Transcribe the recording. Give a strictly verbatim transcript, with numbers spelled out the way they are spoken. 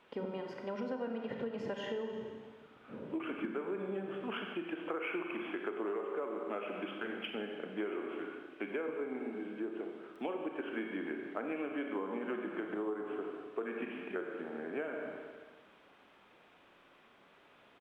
Келменск. Неужели за вами никто не сошил? Слушайте, да вы не слушайте эти страшилки все, которые рассказывают наши бесконечные беженцы. Следят за ними где-то. Может быть, и следили. Они на виду, они люди, как говорится, политически активные. Я